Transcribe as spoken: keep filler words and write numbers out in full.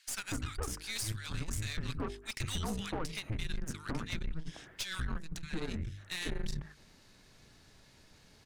So there's no excuse really, is there? Like, we can all find ten minutes, or we can even during the day, and